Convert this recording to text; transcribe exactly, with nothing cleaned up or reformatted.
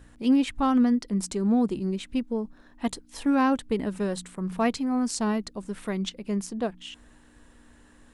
The English Parliament, and still more the English people, had throughout been averse from fighting on the side of the French against the Dutch.